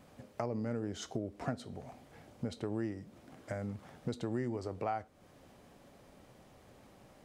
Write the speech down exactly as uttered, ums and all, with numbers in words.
elementary school principal, Mister Reed. And Mister Reed was a black